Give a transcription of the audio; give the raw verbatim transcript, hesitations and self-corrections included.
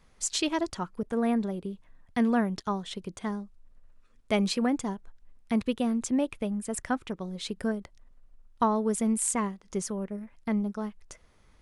She had a talk with the landlady and learned all she could tell. Then she went up and began to make things as comfortable as she could. All was in sad disorder and neglect.